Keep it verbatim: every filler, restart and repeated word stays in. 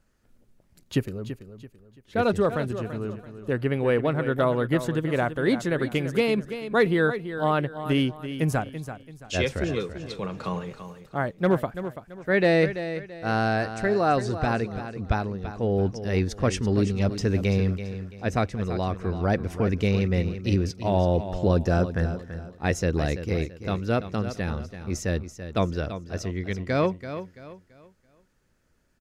Jiffy Lube. Jiffy Lube. Jiffy Lube. Shout out to our friends at Jiffy Lube. They're giving away one hundred dollars gift certificate after each and every Kings game right here on the Insider. Jiffy Lube. That's what I'm calling it. All right, number five. Number five. Trey Day. Uh, Trey Lyles is battling, battling a cold. Uh, he was questionable leading up to the game. I talked to him in the locker room right before the game, and he was all plugged up. And I said, like, hey, thumbs up, thumbs down. He said, thumbs up. I said, you're going to go?